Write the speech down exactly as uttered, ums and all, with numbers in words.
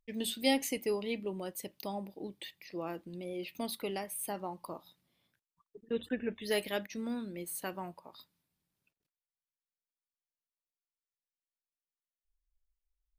Je me souviens que c'était horrible au mois de septembre, août, tu vois, mais je pense que là, ça va encore. C'est le truc le plus agréable du monde, mais ça va encore.